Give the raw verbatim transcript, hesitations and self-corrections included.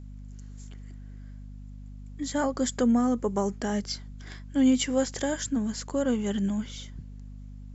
жалко что мало поболтать но ничего страшного скоро вернусь